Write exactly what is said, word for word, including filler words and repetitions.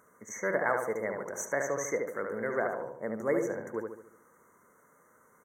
Be sure to outfit him with a special ship for Lunar Revel, emblazoned with